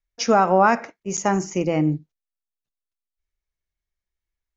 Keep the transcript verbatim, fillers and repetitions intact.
Indartsuagoak izan ziren.